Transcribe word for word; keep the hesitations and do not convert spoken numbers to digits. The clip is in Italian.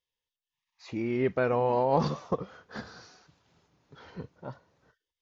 Sì, però...